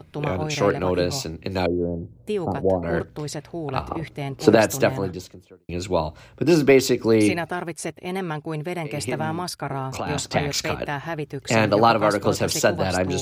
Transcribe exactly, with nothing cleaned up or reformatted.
on short notice, and, and now you're in hot water. Uh, so that's definitely disconcerting as well. But this is basically Sinä tarvitset enemmän kuin veden kestävää maskaraa, jos aiot peittää hävityksen. And a lot of articles have said that. I'm just